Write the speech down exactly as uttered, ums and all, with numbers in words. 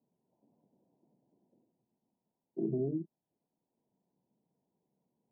Ujú.